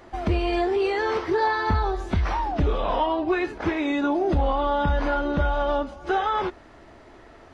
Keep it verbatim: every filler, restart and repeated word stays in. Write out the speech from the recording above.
Feel you close. You'll always be the one I love the